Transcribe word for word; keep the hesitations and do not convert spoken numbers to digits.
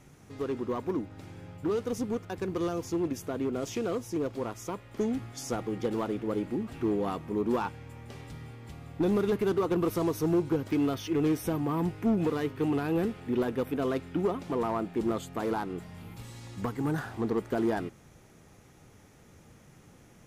dua ribu dua puluh. Duel tersebut akan berlangsung di Stadion Nasional Singapura Sabtu satu Januari dua ribu dua puluh dua. Dan marilah kita doakan bersama semoga timnas Indonesia mampu meraih kemenangan di laga final leg dua melawan timnas Thailand. Bagaimana menurut kalian?